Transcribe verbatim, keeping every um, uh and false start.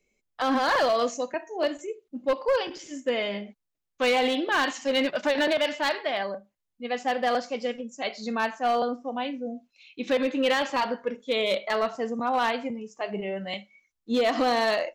Aham, ela lançou quatorze, um pouco antes de... Foi ali em março, foi no, foi no aniversário dela. Aniversário dela, acho que é dia vinte e sete de março, ela lançou mais um. E foi muito engraçado, porque ela fez uma live no Instagram, né? E ela